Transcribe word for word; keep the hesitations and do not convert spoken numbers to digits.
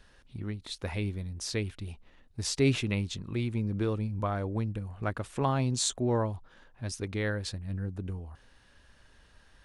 He reached the Haven in safety, the station agent leaving the building by a window like a flying squirrel as the garrison entered the door.